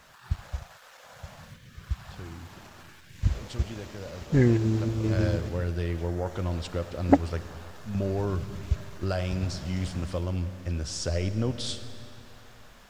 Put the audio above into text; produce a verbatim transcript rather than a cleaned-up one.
to told you like uh, mm-hmm. uh, where they were working on the script and there was like more lines used in the film in the side notes